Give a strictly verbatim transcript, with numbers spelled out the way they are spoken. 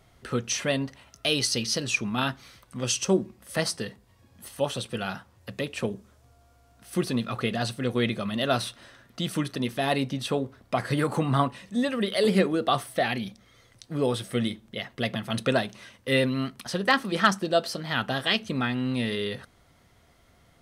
på Trent, A C, selv Sumar, vores to faste forsvarsspillere er begge to fuldstændig, okay, der er selvfølgelig Rüdiger, men ellers, de er fuldstændig færdige, de to, Bakayoko, Mount, literally alle herude er bare færdige. Udover selvfølgelig, ja, Blackman, for han spiller ikke. Øhm, så det er derfor, vi har stillet op sådan her. Der er rigtig mange øh,